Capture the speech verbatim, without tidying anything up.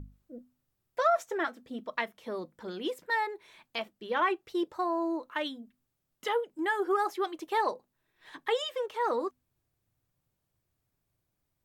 vast amounts of people. I've killed policemen, F B I people. I don't know who else you want me to kill. I even killed